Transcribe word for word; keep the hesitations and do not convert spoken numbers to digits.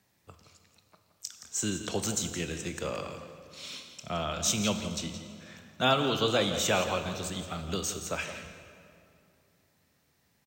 是投资级别的这个呃信用评级。那如果说在以下的话，那就是一般垃圾债。